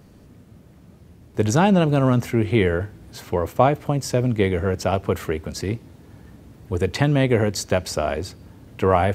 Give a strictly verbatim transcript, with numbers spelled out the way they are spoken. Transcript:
The design that I'm going to run through here is for a five point seven gigahertz output frequency with a ten megahertz step size derived